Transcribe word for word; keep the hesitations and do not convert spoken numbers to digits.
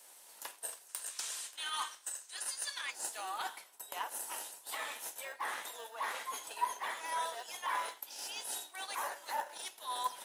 Now, this is a nice dog. Yes. She scared people away. Well, you know, she's really good with people.